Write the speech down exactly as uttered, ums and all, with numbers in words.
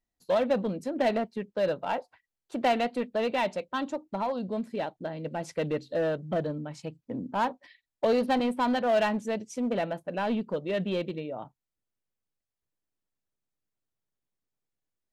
zor ve bunun için devlet yurtları var. Ki devlet yurtları gerçekten çok daha uygun fiyatlı hani başka bir e, barınma şeklinden. O yüzden insanlar öğrenciler için bile mesela yük oluyor diyebiliyor.